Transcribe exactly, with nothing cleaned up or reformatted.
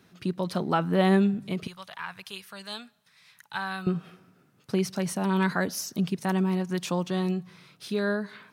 people to love them and people to advocate for them. Um, please place that on our hearts and keep that in mind of the children here.